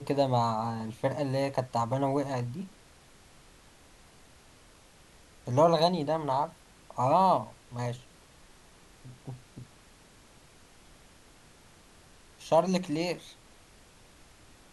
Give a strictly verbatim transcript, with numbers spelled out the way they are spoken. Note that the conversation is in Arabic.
كده مع الفرقة اللي هي كانت تعبانة ووقعت دي، اللي هو الغني ده من عارف. اه ماشي. شارل كلير.